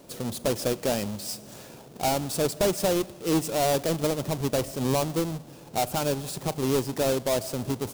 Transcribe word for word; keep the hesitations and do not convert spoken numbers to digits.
from Space Ape Games. Um, so Space Ape is a game development company based in London, uh, founded just a couple of years ago by some people